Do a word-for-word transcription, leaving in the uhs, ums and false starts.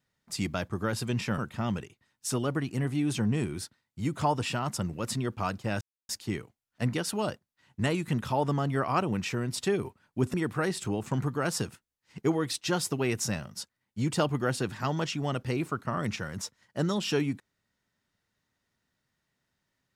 To you by Progressive Insurance. Comedy, celebrity interviews, or news, you call the shots on what's in your podcast queue. And guess what? Now you can call them on your auto insurance too with your price tool from Progressive. It works just the way it sounds. You tell Progressive how much you want to pay for car insurance, and they'll show you.